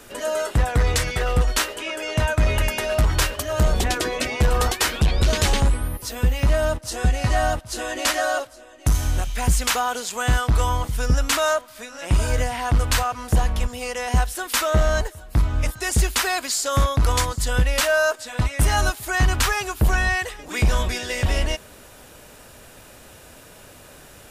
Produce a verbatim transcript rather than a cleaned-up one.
Love that radio, give me that radio. Love that radio, love. Turn it up, turn it up, turn it up. Now passing bottles round, gon' fill them up. Ain't here to have no problems, I came here to have some fun. If this your favorite song, gon' turn it up. Tell a friend to bring a friend. We gon' be living it.